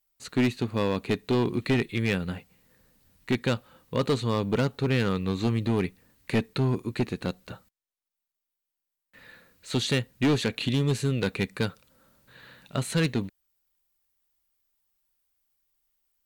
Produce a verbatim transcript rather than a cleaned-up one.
クリストファーは決闘を受ける意味はない。結果、ワトソンはブラッドレーの望み通り、決闘を受けて立った。そして、両者切り結んだ結果、あっさりと